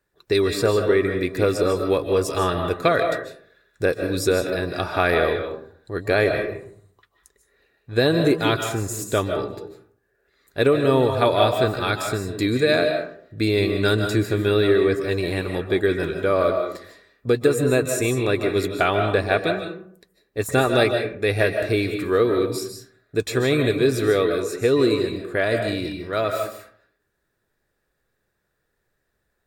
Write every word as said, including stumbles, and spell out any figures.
They were celebrating because of what was on the cart that Uzzah and Ahio were guiding. Then the oxen stumbled. I don't know how often oxen do that, being none too familiar with any animal bigger than a dog, but doesn't that seem like it was bound to happen? It's not like they had paved roads. The terrain of Israel is hilly and craggy and rough.